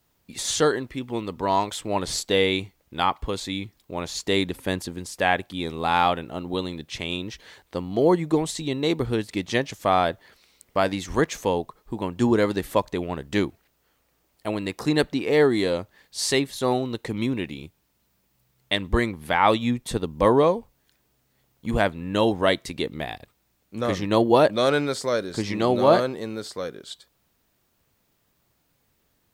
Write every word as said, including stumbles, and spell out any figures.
certain people in the Bronx want to stay not pussy, want to stay defensive and staticky and loud and unwilling to change. The more you going to see your neighborhoods get gentrified by these rich folk who going to do whatever the fuck they want to do. And when they clean up the area, safe zone the community, and bring value to the borough, you have no right to get mad. Because you know what? None in the slightest. Because you know None what? None in the slightest.